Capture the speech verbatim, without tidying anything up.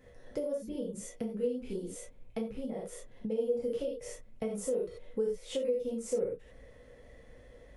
There was beans and green peas and peanuts made into cakes and served with sugarcane syrup.